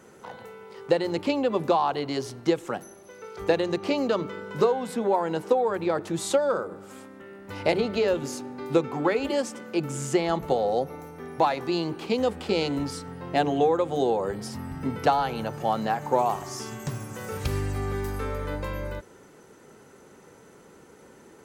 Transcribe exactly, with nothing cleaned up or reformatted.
That in the kingdom of God it is different. That in the kingdom, those who are in authority are to serve. And he gives the greatest example by being King of Kings and Lord of Lords, dying upon that cross.